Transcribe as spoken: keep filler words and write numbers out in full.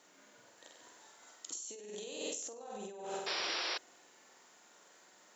сергей соловьев